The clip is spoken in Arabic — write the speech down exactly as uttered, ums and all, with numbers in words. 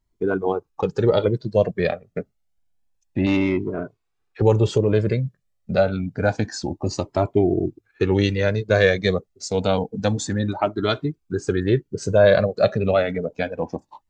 كده، اللي هو كان تقريبا اغلبيته ضرب يعني كده. في في برضه سولو ليفلينج، ده الجرافيكس والقصه بتاعته حلوين يعني، ده هيعجبك. بس هو ده ده موسمين لحد دلوقتي لسه بيزيد، بس ده انا متاكد ان هو هيعجبك يعني لو شفته.